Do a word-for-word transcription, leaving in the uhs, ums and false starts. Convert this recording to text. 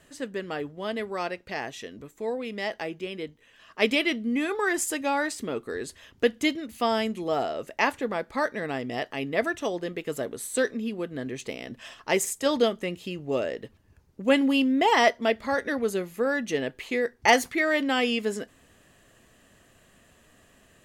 have been my one erotic passion. Before we met, I dated I dated numerous cigar smokers, but didn't find love. After my partner and I met, I never told him because I was certain he wouldn't understand. I still don't think he would. When we met, my partner was a virgin, a pure, as pure and naive as an...